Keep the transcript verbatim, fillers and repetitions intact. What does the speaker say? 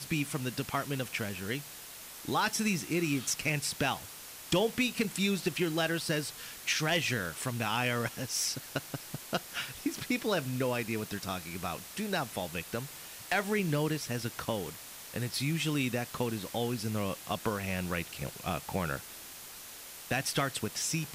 be from the Department of Treasury. Lots of these idiots can't spell. Don't be confused if your letter says treasure from the I R S. These people have no idea what they're talking about. Do not fall victim. Every notice has a code, and it's usually that code is always in the upper hand right uh, corner. That starts with C